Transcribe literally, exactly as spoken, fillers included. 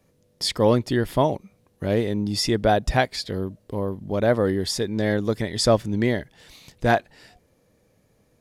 scrolling through your phone, right? And you see a bad text or or whatever, you're sitting there looking at yourself in the mirror. That